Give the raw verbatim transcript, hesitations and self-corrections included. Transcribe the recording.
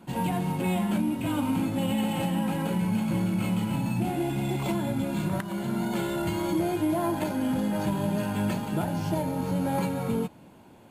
My sentiment